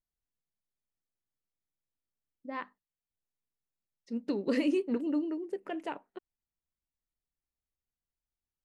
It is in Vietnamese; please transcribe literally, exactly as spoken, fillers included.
Dạ, trúng tủ ấy, đúng đúng đúng, rất quan trọng.